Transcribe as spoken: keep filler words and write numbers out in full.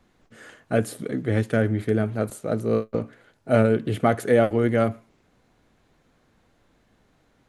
als wäre ich da irgendwie fehl am Platz. Also äh, ich mag es eher ruhiger.